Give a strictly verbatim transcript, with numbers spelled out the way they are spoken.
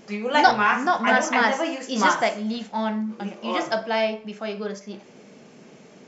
Do you like not, mask? Not mask, mask. I never use it's mask. Just like leave on. Okay. You just apply before you go to sleep.